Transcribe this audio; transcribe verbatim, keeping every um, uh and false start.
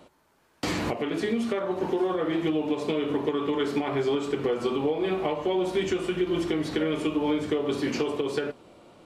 Апеляційну скаргу прокурора відділу обласної прокуратури Смаги залишити без задоволення, а ухвалу слідчого судді Луцького міськрайонного суду Волинської області від шостого серпня